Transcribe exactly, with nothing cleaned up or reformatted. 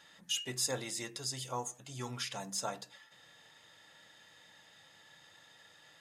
spezialisierte sich auf die Jungsteinzeit.